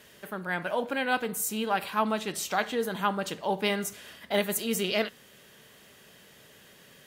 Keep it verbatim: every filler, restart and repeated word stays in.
different brand, but open it up and see like how much it stretches and how much it opens and if it's easy. And